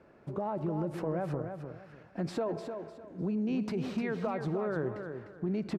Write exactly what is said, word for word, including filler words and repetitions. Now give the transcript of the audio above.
God, you'll live forever. And so we need to hear God's word. We need to